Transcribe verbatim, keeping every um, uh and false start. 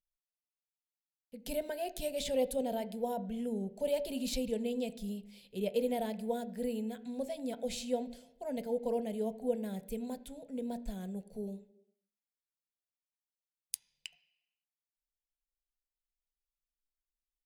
Kĩrĩma gĩkĩ gĩcoretwo na rangi wa blue kũrĩa kĩrigicĩirio nĩ nyeki ĩrĩa ĩrĩ na rangi wa green. Mũthenya ũcio ũroneka gũkorwo na riũa kuona atĩ matu nĩ matanũku.